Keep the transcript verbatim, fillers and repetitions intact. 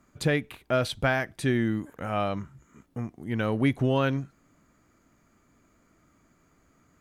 take us back to, um, you know, week one.